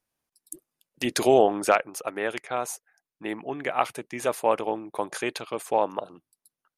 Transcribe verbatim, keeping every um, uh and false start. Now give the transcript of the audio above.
Die Drohungen seitens Amerikas nehmen ungeachtet dieser Forderungen konkretere Formen an.